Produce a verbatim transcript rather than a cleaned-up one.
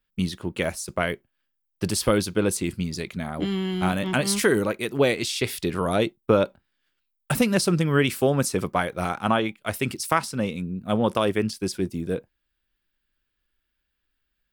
musical guests about the disposability of music now. Mm-hmm. And, it, and it's true, like it, the way it is shifted, right? But I think there's something really formative about that. And I, I think it's fascinating. I want to dive into this with you, that